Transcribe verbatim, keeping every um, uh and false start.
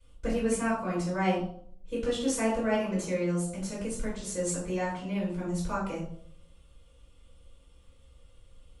But he was not going to write. He pushed aside the writing materials and took his purchases of the afternoon from his pocket.